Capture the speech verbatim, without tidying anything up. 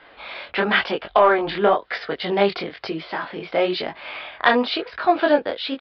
dramatic orange locks which are native to Southeast Asia, and she was confident that she'd